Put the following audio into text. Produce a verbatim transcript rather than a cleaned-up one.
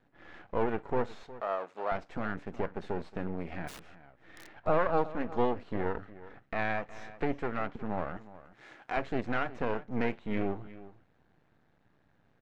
Over the course of the last two hundred fifty episodes than we have. Our ultimate goal here at Faith-Driven Entrepreneur actually is not to make you